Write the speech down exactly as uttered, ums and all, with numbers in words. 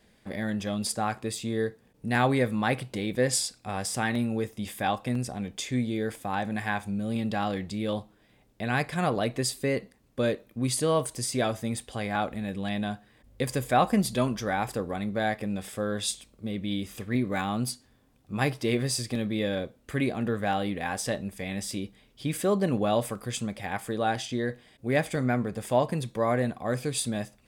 Aaron Jones stock this year. Now we have Mike Davis uh, signing with the Falcons on a two-year, five point five million dollars deal. And I kind of like this fit, but we still have to see how things play out in Atlanta. If the Falcons don't draft a running back in the first maybe three rounds, Mike Davis is going to be a pretty undervalued asset in fantasy. He filled in well for Christian McCaffrey last year. We have to remember the Falcons brought in Arthur Smith,